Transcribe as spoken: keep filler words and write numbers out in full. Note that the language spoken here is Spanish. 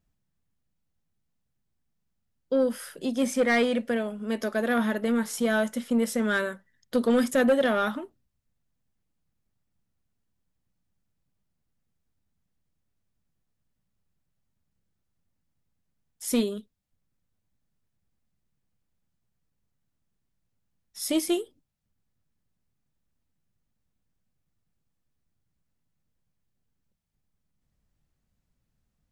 Uf, y quisiera ir, pero me toca trabajar demasiado este fin de semana. ¿Tú cómo estás de trabajo? Sí, sí, sí.